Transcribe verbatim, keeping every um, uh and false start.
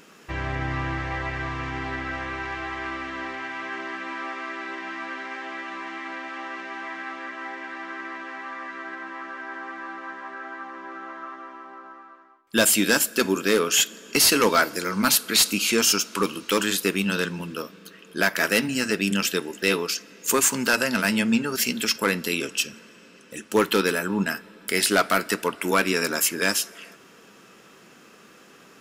La ciudad de Burdeos es el hogar de los más prestigiosos productores de vino del mundo. La Academia de Vinos de Burdeos fue fundada en el año mil novecientos cuarenta y ocho. El puerto de la Luna, que es la parte portuaria de la ciudad,